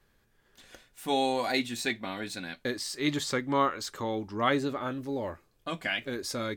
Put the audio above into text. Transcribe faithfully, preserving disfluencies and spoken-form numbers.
For Age of Sigmar, isn't it? It's Age of Sigmar. It's called Rise of Anvilor. Okay. It's a